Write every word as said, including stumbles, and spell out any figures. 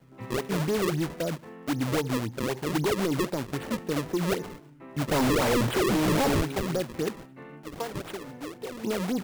But if they registered with the government, or for the government get and push them, say yes, you can go and join that said, you can't say, we are good